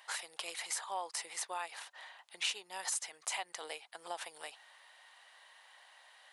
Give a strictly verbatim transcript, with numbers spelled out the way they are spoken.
Finn gave his all to his wife, and she nursed him tenderly and lovingly.